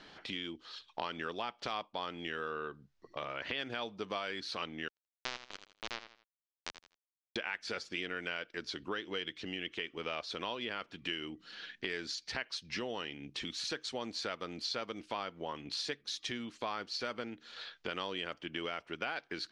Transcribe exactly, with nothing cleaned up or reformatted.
to you on your laptop, on your uh, handheld device, on your to access the internet. It's a great way to communicate with us. And all you have to do is text JOIN to six one seven, seven five one, six two five seven. Then all you have to do after that is